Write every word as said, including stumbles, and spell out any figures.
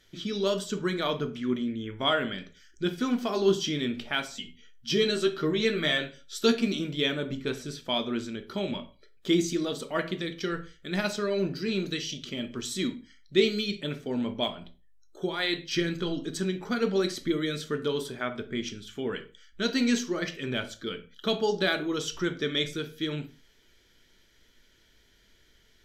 He loves to bring out the beauty in the environment. The film follows Jin and Cassie. Jin is a Korean man stuck in Indiana because his father is in a coma. Cassie loves architecture and has her own dreams that she can't pursue. They meet and form a bond. Quiet, gentle, it's an incredible experience for those who have the patience for it. Nothing is rushed, and that's good. Couple that with a script that makes the film